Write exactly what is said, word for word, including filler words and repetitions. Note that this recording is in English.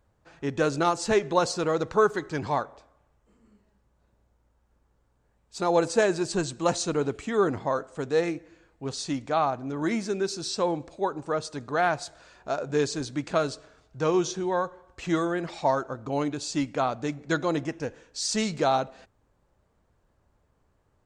It does not say, blessed are the perfect in heart. It's not what it says. It says, blessed are the pure in heart, for they will see God. And the reason this is so important for us to grasp uh, this is because those who are pure in heart are going to see God. They, they're going to get to see God.